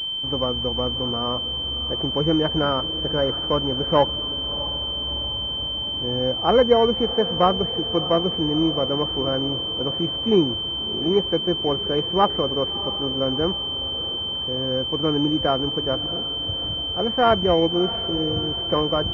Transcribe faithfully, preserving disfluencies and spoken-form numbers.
Bardzo, bardzo, bardzo na takim poziomie jak na te kraje wschodnie wysoki. Ale Białoruś jest też bardzo, pod bardzo silnymi, wiadomo, wpływami rosyjskimi. I niestety Polska jest słabsza od Rosji pod tym względem, pod względem militarnym chociażby. Ale trzeba Białoruś ściągać